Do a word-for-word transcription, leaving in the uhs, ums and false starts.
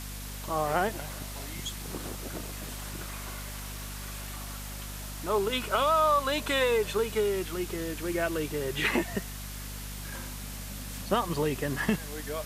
All right. No leak. Oh, leakage, leakage, leakage. We got leakage. Something's leaking. We got